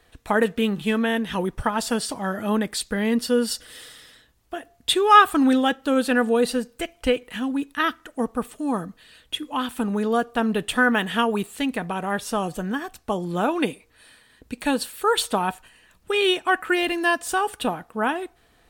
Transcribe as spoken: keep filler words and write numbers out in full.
part of being human, how we process our own experiences. But too often we let those inner voices dictate how we act or perform. Too often we let them determine how we think about ourselves, and that's baloney. Because first off, we are creating that self-talk, right?